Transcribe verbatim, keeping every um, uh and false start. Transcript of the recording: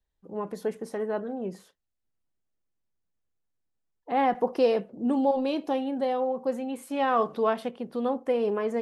uma pessoa especializada nisso. É, porque no momento ainda é uma coisa inicial, tu acha que tu não tem, mas aí